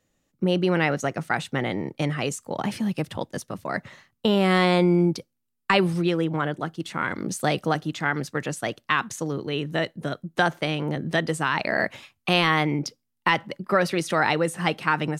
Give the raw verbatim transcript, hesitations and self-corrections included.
maybe when I was like a freshman in, in high school. I feel like I've told this before. And I really wanted Lucky Charms. Like Lucky Charms were just like absolutely the the the thing, the desire. And at the grocery store, I was like having this